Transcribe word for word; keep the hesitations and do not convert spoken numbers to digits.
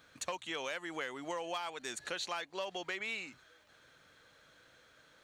Tokyo, everywhere. We worldwide with this. Kush Life Global, baby.